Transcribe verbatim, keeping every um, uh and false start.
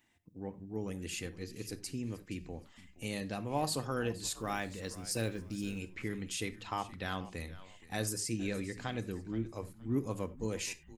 ro- ruling the ship. It's, it's a team of people. And um, I've also heard it described as, instead of it being a pyramid-shaped top-down thing, as the C E O, you're kind of the root of root of a bush